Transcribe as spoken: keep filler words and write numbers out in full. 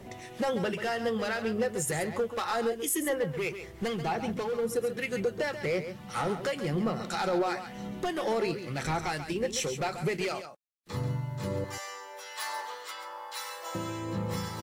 Nang balikan ng maraming netizen kung paano isinelebrate ng dating Pangulong si Rodrigo Duterte ang kanyang mga kaarawan. Panoorin ang nakakaanting at showback video.